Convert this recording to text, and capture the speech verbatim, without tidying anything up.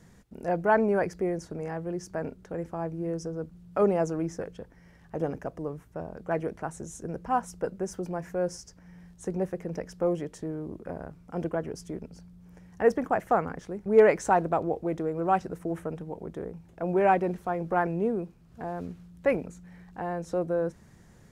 A brand new experience for me. I've really spent twenty-five years as a, only as a researcher. I've done a couple of uh, graduate classes in the past, but this was my first significant exposure to uh, undergraduate students. And it's been quite fun, actually. We're excited about what we're doing. We're right at the forefront of what we're doing. And we're identifying brand new um, things. And so the